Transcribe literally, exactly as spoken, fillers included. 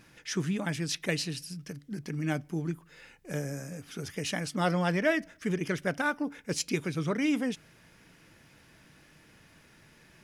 choviam às vezes queixas de, de, de determinado público, uh, pessoas queixaram-se, não há, não há direito, fui ver aquele espetáculo, assisti a coisas horríveis.